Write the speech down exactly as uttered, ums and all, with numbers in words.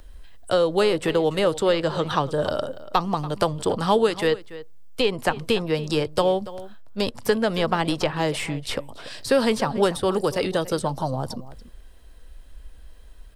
呃，我也觉得我没有做一个很好的帮忙的动作，然后我也觉得店长店员也都没真的没有办法理解他的需求，所以我很想问说，如果再遇到这状况，我要怎么？